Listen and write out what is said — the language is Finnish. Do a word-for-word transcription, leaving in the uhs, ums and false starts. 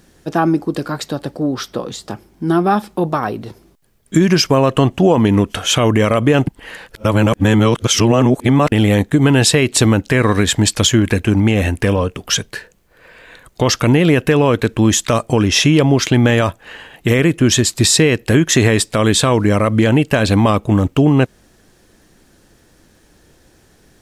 Tammikuuta kaksituhattakuusitoista. Nawaf Obaid. Yhdysvallat on tuominnut Saudi-Arabian tavena Mehmet Sulanukin neljäkymmentäseitsemän terrorismista syytetyn miehen teloitukset. Koska neljä teloitetuista oli shia-muslimeja ja erityisesti se, että yksi heistä oli Saudi-Arabian itäisen maakunnan tunne,